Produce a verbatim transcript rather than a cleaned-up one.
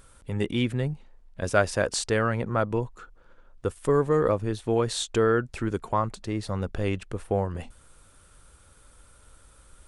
In the evening, as I sat staring at my book, the fervor of his voice stirred through the quantities on the page before me.